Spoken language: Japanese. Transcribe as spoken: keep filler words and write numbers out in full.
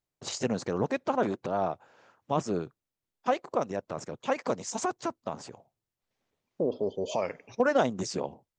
してるんですけど、ロケット花火打ったら、まず、体育館でやったんですけど、体育館に刺さっちゃったんですよ。ほうほうほう、はい。取れないんですよ。